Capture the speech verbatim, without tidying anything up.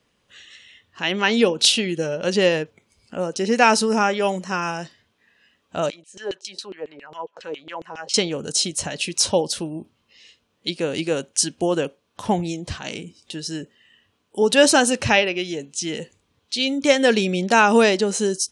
还蛮有趣的，而且呃，杰西大叔他用他呃已知的技术原理，然后可以用他现有的器材去凑出一个一个直播的控音台，就是我觉得算是开了一个眼界。今天的李明大会就是